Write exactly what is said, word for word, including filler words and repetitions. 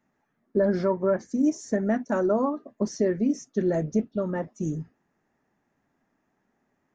La géographie se met alors au service de la diplomatie.